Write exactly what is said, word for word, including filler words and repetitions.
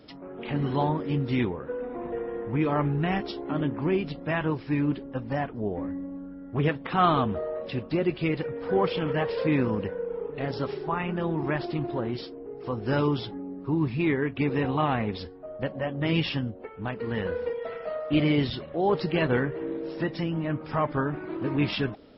can long endure. We are met on a great battlefield of that war. We have come to dedicate a portion of that field as a final resting place for those who here give their lives that that nation might live. It is altogether fitting and proper that we should